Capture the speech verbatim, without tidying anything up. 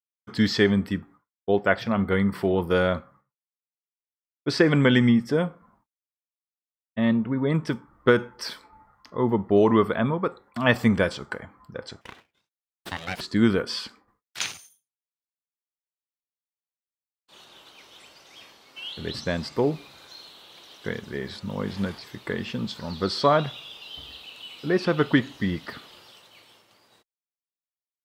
two seventy bolt action, I'm going for the for seven millimeter, and we went a bit overboard with ammo, but I think that's okay. That's okay. Let's do this. So let's stand still. Okay, there's noise notifications on this side. So let's have a quick peek.